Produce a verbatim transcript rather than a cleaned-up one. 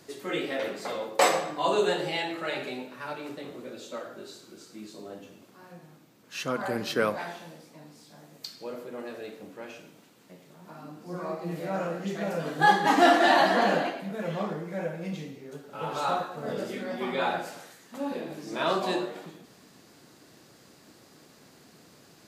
It's pretty heavy, so other than hand cranking, how do you think we're going to start this, this diesel engine? I don't know. Shotgun shell. What if we don't have any compression? Um, well, you've got a, you've got a, you've got a, you've got a motor, you've got an engine here. Uh-huh. You, you got it. Mounted